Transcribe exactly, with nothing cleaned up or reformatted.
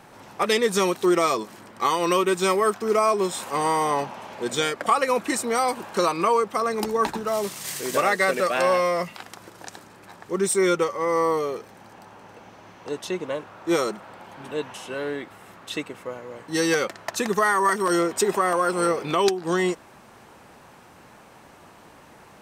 I think that junk was three dollars. I don't know if that junk worth three dollars. Um, the junk probably gonna piss me off because I know it probably ain't gonna be worth three dollars. But I got the uh, what they say the uh, the chicken, ain't it? Yeah, the jerk chicken fried rice. Yeah, yeah, chicken fried rice right here. Chicken fried rice right here. No green.